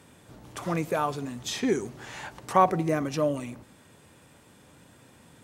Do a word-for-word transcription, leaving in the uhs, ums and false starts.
twenty thousand two, property damage only.